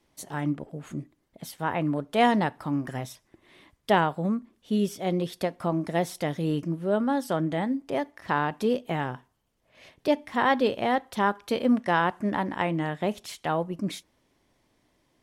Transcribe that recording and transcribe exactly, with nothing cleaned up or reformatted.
einberufen. Es war ein moderner Kongress. Darum hieß er nicht der Kongress der Regenwürmer, sondern der K D R. Der K D R tagte im Garten an einer recht staubigen Stelle.